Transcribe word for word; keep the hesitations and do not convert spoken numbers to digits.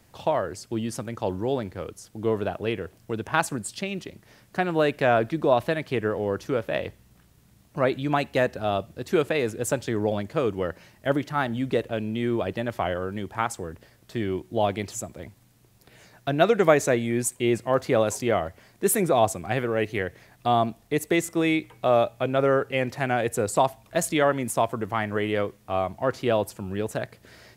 cars, we'll use something called rolling codes. We'll go over that later, where the password's changing, kind of like uh, Google Authenticator or two F A. Right? You might get uh, a two F A is essentially a rolling code where every time you get a new identifier or a new password to log into something. Another device I use is R T L S D R. This thing's awesome. I have it right here. Um, it's basically uh, another antenna. It's a soft, S D R means software-defined radio. Um, R T L, it's from Realtek.